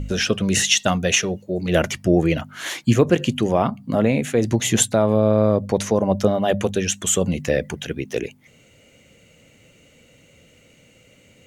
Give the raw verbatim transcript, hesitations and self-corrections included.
защото мисля, че там беше около милиард и половина. И въпреки това, нали, Facebook си остава платформата на най-платежоспособните потребители.